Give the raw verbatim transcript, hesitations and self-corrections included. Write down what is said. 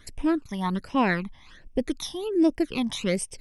promptly on the card, but the keen look of interest